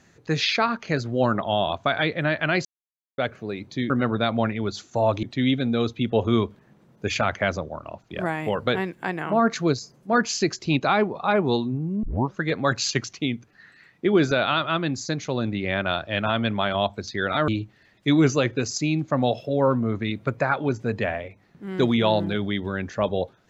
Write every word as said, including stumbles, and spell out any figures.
the shock has worn off. I, I and I and I respectfully to remember that morning it was foggy to even those people who the shock hasn't worn off yet. Right. For. But I, I know March was March sixteenth. I I will never forget March sixteenth. It was uh, I'm in Central Indiana and I'm in my office here, and I it was like the scene from a horror movie. But that was the day mm-hmm. that we all knew we were in trouble.